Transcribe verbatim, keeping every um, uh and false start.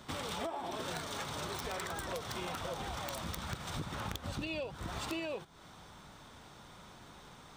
Steal! Steal!